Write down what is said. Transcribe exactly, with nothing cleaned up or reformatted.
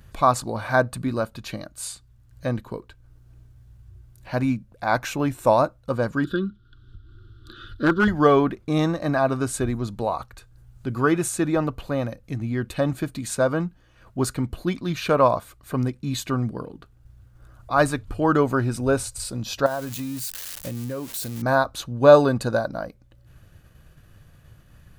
possible had to be left to chance." End quote. Had he actually thought of everything? Every road in and out of the city was blocked. The greatest city on the planet in the year ten fifty-seven was completely shut off from the Eastern world. Isaac pored over his lists and strategies and notes and maps well into that night.